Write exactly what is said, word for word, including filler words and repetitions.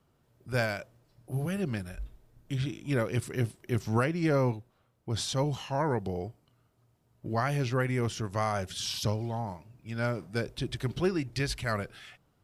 that, well, wait a minute, you know, if if if radio was so horrible, why has radio survived so long? You know, that to, to completely discount it.